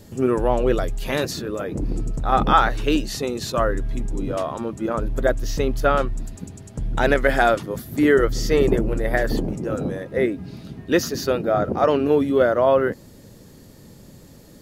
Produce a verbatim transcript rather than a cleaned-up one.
me the wrong way, like cancer. Like, I, I hate saying sorry to people, y'all. I'm gonna be honest. But at the same time, I never have a fear of saying it when it has to be done, man. Hey, listen, Sun God, I don't know you at all.